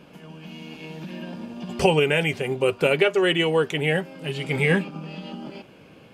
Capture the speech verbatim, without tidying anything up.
pull in anything, but I uh, got the radio working here, as you can hear.